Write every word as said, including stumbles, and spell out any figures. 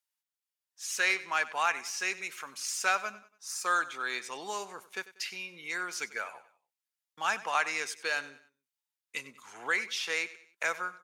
saved my body, saved me from seven surgeries a little over fifteen years ago. My body has been in great shape ever